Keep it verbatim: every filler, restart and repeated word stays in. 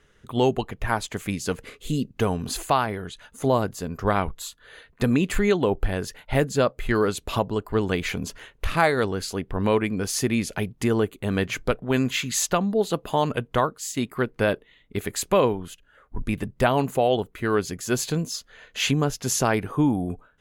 global catastrophes of heat domes, fires, floods, and droughts. Demetria Lopez heads up Pura's public relations, tirelessly promoting the city's idyllic image, but when she stumbles upon a dark secret that, if exposed, would be the downfall of Pura's existence, she must decide who,